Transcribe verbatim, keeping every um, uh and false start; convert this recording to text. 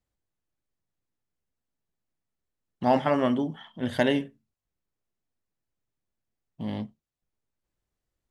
ما هو محمد ممدوح الخلية. مم.